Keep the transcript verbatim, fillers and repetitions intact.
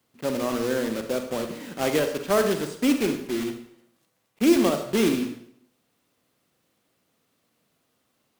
become an honorarium at that point, I guess, that charges a speaking fee, he must be